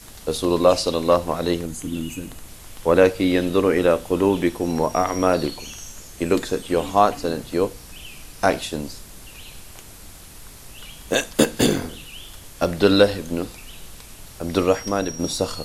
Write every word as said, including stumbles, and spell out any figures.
Rasulullah sallallahu alaihi wasallam said, وَلَكِنْ يَنْظُرُ إِلَىٰ قُلُوبِكُمْ وَأَعْمَالِكُمْ. He looks at your hearts and at your actions. Abdullah ibn Abdul Rahman ibn Sakhr